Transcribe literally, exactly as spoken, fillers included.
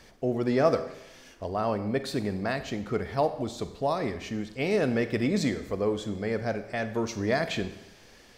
over the other. Allowing mixing and matching could help with supply issues and make it easier for those who may have had an adverse reaction